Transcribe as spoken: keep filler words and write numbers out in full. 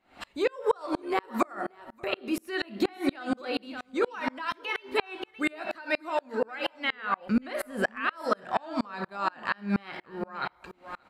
You will never babysit again, young lady. You are not getting paid. We are coming home right now. Missus Allen, oh my god, I meant rock.